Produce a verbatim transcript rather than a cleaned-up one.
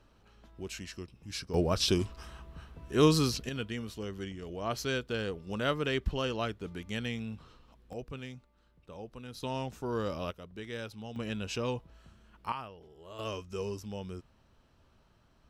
which you should you should go watch too. It was just in the Demon Slayer video where I said that whenever they play like the beginning opening, the opening song for uh, like a big ass moment in the show, I love those moments.